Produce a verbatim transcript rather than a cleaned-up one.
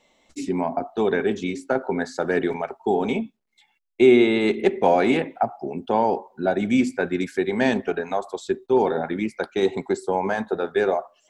attore e regista come Saverio Marconi, e, e poi appunto la rivista di riferimento del nostro settore, una rivista che in questo momento davvero